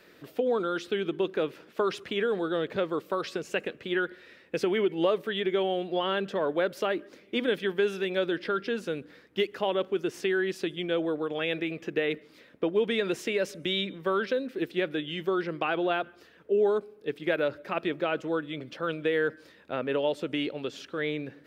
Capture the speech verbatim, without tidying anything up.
foreigners through the book of First Peter, and we're going to cover First and Second Peter. And so we would love for you to go online to our website, even if you're visiting other churches, and get caught up with the series so you know where we're landing today. But we'll be in the C S B version if you have the YouVersion Bible app, or if you got a copy of God's Word, you can turn there. Um, it'll also be on the screen